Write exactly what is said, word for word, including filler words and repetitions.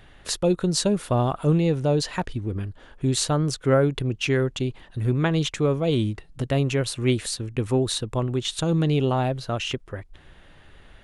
I've spoken so far only of those happy women whose sons grow to maturity and who manage to evade the dangerous reefs of divorce upon which so many lives are shipwrecked.